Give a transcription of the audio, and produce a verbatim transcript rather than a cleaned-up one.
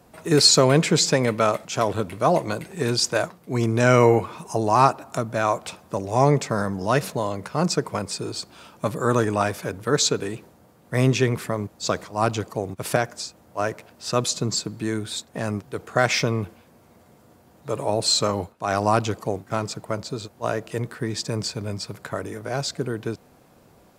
is so interesting about childhood development is that we know a lot about the long-term, lifelong consequences of early life adversity, ranging from psychological effects like substance abuse and depression, but also biological consequences like increased incidence of cardiovascular disease.